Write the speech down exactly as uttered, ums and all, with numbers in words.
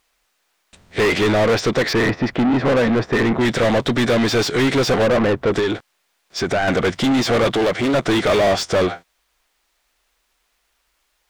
reeglina arvestatakse Eestis kinnisvarainvesteeringuid raamatupidamises õiglase vara meetodil. See tähendab, et kinnisvara tuleb hinnata igal aastal.